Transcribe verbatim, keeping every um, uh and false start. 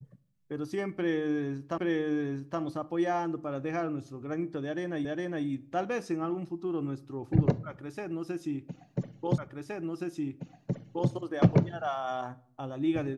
pero siempre, siempre estamos apoyando para dejar nuestro granito de arena y de arena y tal vez en algún futuro nuestro fútbol pueda crecer. No sé si vos a crecer, no sé si vos sos de apoyar a, a la liga de